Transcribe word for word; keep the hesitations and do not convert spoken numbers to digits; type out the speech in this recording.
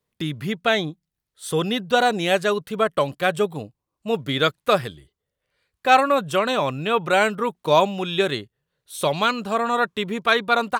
TV. ପାଇଁ Sony ଦ୍ୱାରା ନିଆଯାଉଥିବା ଟଙ୍କା ଯୋଗୁଁ ମୁଁ ବିରକ୍ତ ହେଲି, କାରଣ ଜଣେ ଅନ୍ୟ ବ୍ରାଣ୍ଡରୁ କମ୍ ମୂଲ୍ୟରେ ସମାନ ଧରଣର ଟି.ଭି. ପାଇପାରନ୍ତା।